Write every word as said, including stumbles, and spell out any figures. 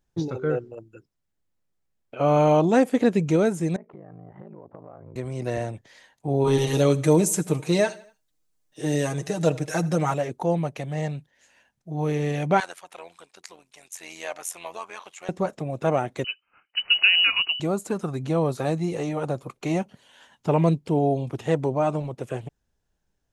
لا لا مستقر. لا لا. آه والله فكرة الجواز هناك يعني حلوة طبعا، جميلة يعني. ولو اتجوزت تركيا، آه، يعني تقدر بتقدم على إقامة كمان، وبعد فترة ممكن تطلب الجنسية، بس الموضوع بياخد شوية وقت ومتابعة كده. الجواز تقدر تتجوز عادي أي واحدة تركية، طالما انتوا بتحبوا بعض ومتفاهمين.